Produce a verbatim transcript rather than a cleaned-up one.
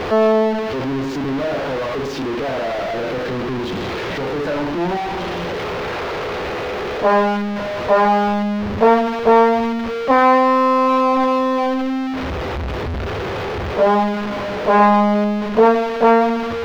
au cinéma, pour avoir fait aussi les gars à la quatrième position. J'en fais ça autour.